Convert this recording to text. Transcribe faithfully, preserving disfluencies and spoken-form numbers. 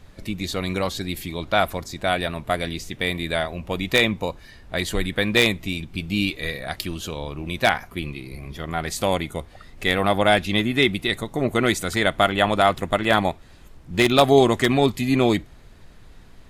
I partiti sono in grosse difficoltà, Forza Italia non paga gli stipendi da un po' di tempo ai suoi dipendenti, il P D eh, ha chiuso l'Unità, quindi un giornale storico che era una voragine di debiti. Ecco, comunque noi stasera parliamo d'altro, parliamo del lavoro che molti di noi